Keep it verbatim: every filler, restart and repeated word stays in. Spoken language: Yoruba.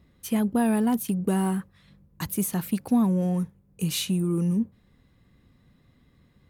ti agbára láti gba àti ṣàfikún àwọn èsì ìrònú.